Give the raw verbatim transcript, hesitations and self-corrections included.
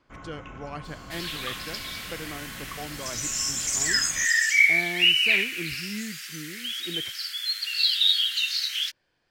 Actor, writer and director, better known for Bondi Hits and Pain. And Sammy, in huge news, in the